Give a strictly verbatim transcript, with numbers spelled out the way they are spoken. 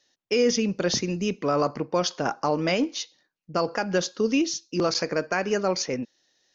És imprescindible la proposta, almenys, del cap d'estudis i la secretària del centre.